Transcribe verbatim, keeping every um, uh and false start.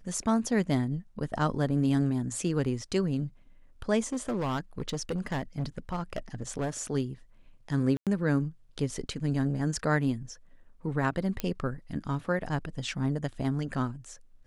The sponsor then, without letting the young man see what he is doing, places the lock which has been cut into the pocket of his left sleeve, and leaving the room, gives it to the young man's guardians, who wrap it in paper and offer it up at the shrine of the family gods.